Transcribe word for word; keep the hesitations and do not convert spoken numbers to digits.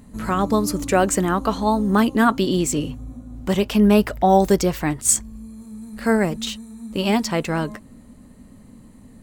Problems with drugs and alcohol might not be easy, but it can make all the difference. Courage, the anti-drug.